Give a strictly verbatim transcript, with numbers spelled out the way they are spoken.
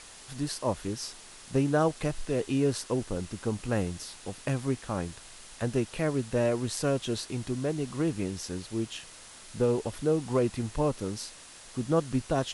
of this office, they now kept their ears open to complaints of every kind, and they carried their researches into many grievances which, though of no great importance, could not be touched